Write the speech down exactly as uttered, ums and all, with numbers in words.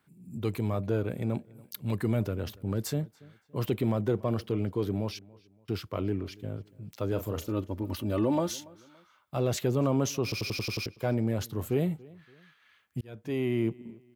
ντοκιμαντέρ, είναι mockumentary, ας το πούμε έτσι, ως ντοκιμαντέρ πάνω στο ελληνικό δημόσιο, στους υπαλλήλους και τα διάφορα στερεότυπα που έχουμε στο μυαλό μας, αλλά σχεδόν αμέσως κάνει μια στροφή, γιατί